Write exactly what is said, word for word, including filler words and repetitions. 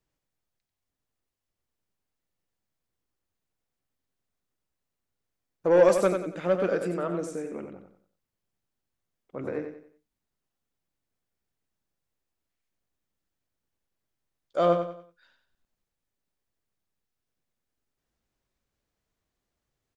طب هو اصلا امتحاناته القديمه عامله ازاي، ولا ولا ايه؟ اه.